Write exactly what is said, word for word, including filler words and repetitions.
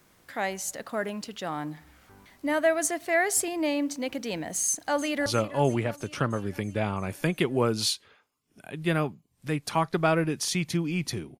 Christ according to John. Now there was a Pharisee named Nicodemus, a leader... So, oh, we have to trim everything down. I think it was, you know, they talked about it at C two E two.